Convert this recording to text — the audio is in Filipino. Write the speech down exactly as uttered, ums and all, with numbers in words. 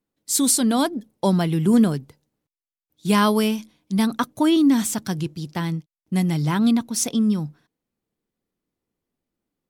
susunod o malulunod. Yahweh, nang ako'y nasa kagipitan, nanalangin ako sa inyo.